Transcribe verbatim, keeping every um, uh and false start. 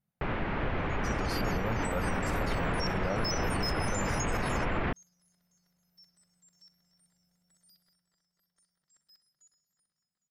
C'est aussi le nom pour l'administration impériale de régler certaines situations.